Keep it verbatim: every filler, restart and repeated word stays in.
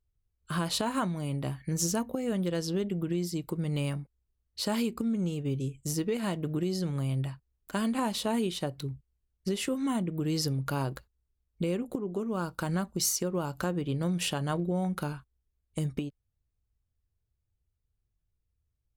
aha shaaha mwenda niziza kweyongyera zibe degrees ikumi n'emwe, shaaha ikumi n'ibiri zibe ha degrees mwenda, kandi aha shaaha ishatu zishume ha degrees mukaaga. Leero kuruga orwa kana kuhisa orwa kabiri n'omushana gwonka.